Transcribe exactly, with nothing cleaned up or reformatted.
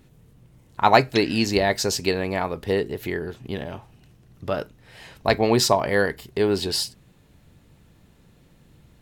I like the easy access to getting out of the pit if you're, you know, but like when we saw Eric, it was just,